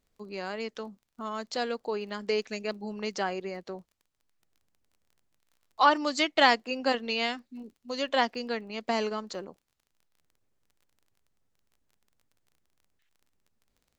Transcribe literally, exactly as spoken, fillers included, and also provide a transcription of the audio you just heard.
हो गया यार ये तो। हाँ चलो कोई ना, देख लेंगे, अब घूमने जा ही रहे हैं तो। और मुझे ट्रैकिंग करनी है, मु- मुझे ट्रैकिंग करनी है, पहलगाम चलो।